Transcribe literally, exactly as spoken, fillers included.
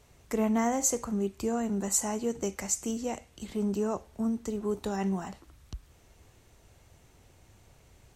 Granada se convirtió en vasallo de Castilla y rindió un tributo anual.